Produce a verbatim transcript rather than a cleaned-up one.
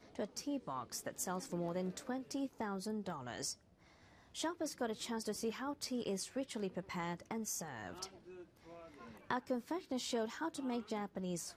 to a tea box that sells for more than twenty thousand dollars. Shoppers got a chance to see how tea is ritually prepared and served. A confectioner showed how to make Japanese